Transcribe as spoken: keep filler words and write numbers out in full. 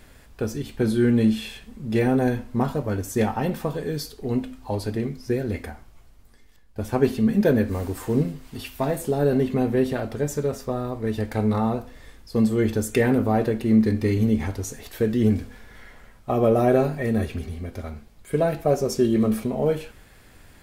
das ich persönlich gerne mache, weil es sehr einfach ist und außerdem sehr lecker. Das habe ich im Internet mal gefunden. Ich weiß leider nicht mehr, welche Adresse das war, welcher Kanal. Sonst würde ich das gerne weitergeben, denn derjenige hat es echt verdient. Aber leider erinnere ich mich nicht mehr dran. Vielleicht weiß das hier jemand von euch.